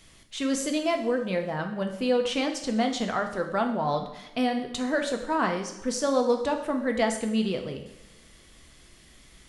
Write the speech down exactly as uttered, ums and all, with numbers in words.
She was sitting at work near them when Theo chanced to mention Arthur Brunwald, and, to her surprise, Priscilla looked up from her desk immediately.